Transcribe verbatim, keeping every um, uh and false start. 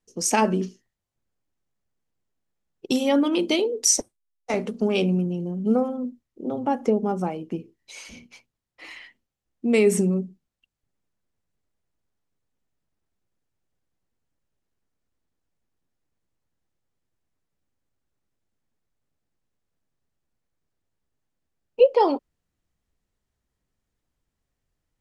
sabe? E eu não me dei muito certo com ele, menina. Não, não bateu uma vibe. Mesmo. Então,